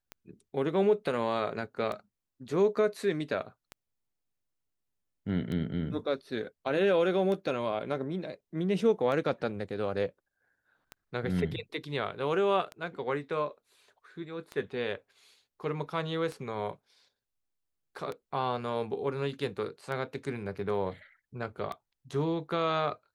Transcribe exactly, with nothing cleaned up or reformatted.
俺が思ったのは、なんか、ジョーカーツー見た？うんうんうん。ジョーカーツー。あれ、俺が思ったのは、なんかみんな、みんな評価悪かったんだけど、あれ。なんか世間うん。的には。で、俺はなんか割と、腑に落ちてて、これもカーニー・ウェストの、か、あの、俺の意見と繋がってくるんだけど、なんか、ジョーカー